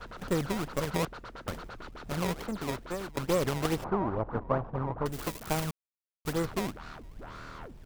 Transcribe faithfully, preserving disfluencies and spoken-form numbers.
So these are hot, and they simply throw the dead into the sea after fighting the thirty-six pounds for their feet.